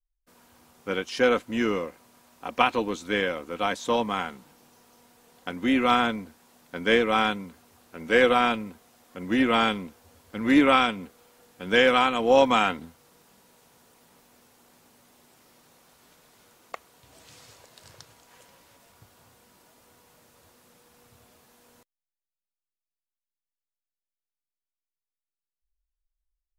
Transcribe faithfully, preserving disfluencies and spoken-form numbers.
that at Sheriff Muir a battle was there that I saw man. And we ran, and they ran, and they ran, and we ran, and we ran, and they ran a war man.